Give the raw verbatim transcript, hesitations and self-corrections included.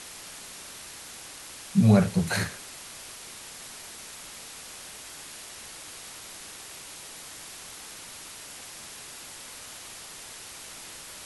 Muerto.